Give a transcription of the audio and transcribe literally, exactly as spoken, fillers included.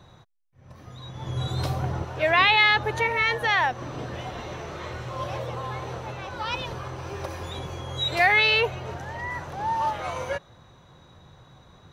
Uriah, put your hands up. Yuri.